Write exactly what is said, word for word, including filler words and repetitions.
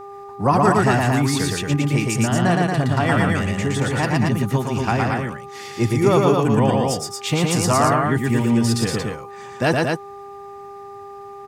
Robert Half research indicates nine out of ten hiring managers are having difficulty hiring. If you have open roles, chances are you're feeling this too. That, that